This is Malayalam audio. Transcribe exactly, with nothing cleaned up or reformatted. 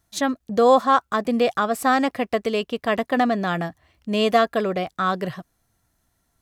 ഷം ദോഹ അതിന്റെ അവസാന ഘട്ടത്തിലേക്ക് കടക്കണമെന്നാണ് നേതാക്കളുടെ ആഗ്രഹം